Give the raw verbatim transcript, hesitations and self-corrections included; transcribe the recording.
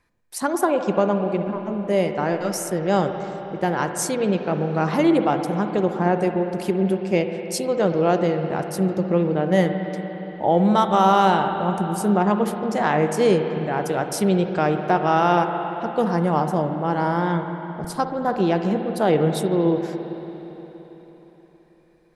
상상에 기반한 거긴 한데, 나였으면 일단 아침이니까 뭔가 할 일이 많잖아. 학교도 가야 되고 또 기분 좋게 친구들이랑 놀아야 되는데, 아침부터 그러기보다는 엄마가 너한테 무슨 말 하고 싶은지 알지? 근데 아직 아침이니까 이따가 학교 다녀와서 엄마랑 차분하게 이야기해보자, 이런 식으로